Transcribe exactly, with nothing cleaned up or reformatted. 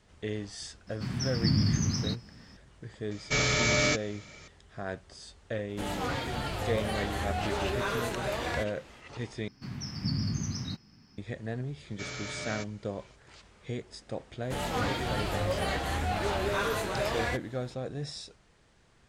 is a very useful thing, because if you say had a game where you have people hitting, uh, hitting you hit an enemy, you can just do sound dot hit dot play. So I hope you guys like this.